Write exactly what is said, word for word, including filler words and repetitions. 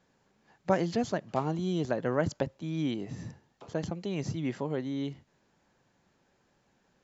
but it's just like barley it's like the rice paddy it's like something you see before already